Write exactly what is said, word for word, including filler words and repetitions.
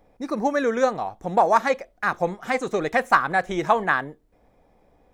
นี่คุณพูดไม่รู้เรื่องเหรอผมบอกว่าให้อ่ะผมให้สุดๆเลยแค่สามนาทีเท่านั้น